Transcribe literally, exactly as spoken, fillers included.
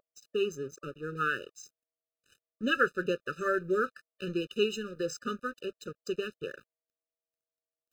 phases of your lives. Never forget the hard work and the occasional discomfort it took to get here.